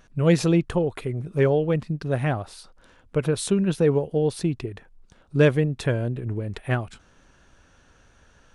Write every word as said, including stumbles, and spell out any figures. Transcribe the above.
Noisily talking, they all went into the house, but as soon as they were all seated, Levin turned and went out.